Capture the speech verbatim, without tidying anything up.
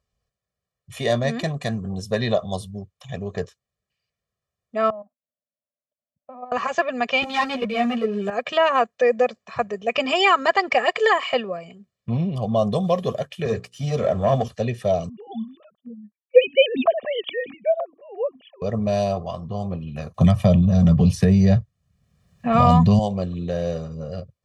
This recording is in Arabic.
في إمم. أماكن كان بالنسبة لي لأ مضبوط، حلو كده. آه. هو على حسب المكان يعني اللي بيعمل الأكلة هتقدر تحدد، لكن هي عامةً كأكلة حلوة يعني. إمم، هم عندهم برضه الأكل كتير أنواعه مختلفة، عندهم شاورما وعندهم الكنافة النابلسية آه. وعندهم ال